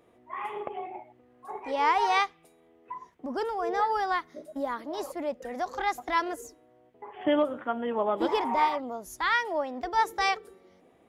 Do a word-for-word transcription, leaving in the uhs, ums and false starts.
Иә, иә. Бүгін ойнау ойла, яғни суреттерді құрастырамыз. Сыйлығы қандай болады? Егер дайын болсаң, ойынды бастайық.